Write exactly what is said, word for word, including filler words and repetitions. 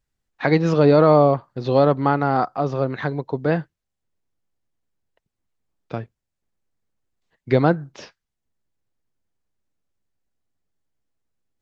الحاجة دي صغيرة صغيرة بمعنى أصغر من حجم الكوباية. طيب. جماد.